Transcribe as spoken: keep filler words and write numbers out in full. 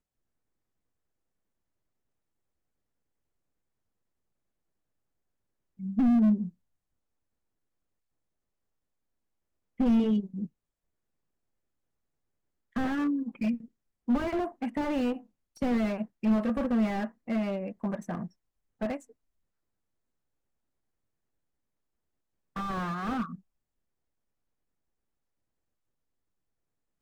Mm, sí. Ah, ok. Bueno, está bien. Chévere. En otra oportunidad eh, conversamos. ¿Parece? Ah,